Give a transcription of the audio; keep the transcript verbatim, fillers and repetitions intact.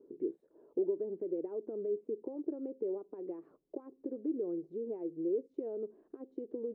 O governo federal também se comprometeu a pagar quatro bilhões de reais neste ano a título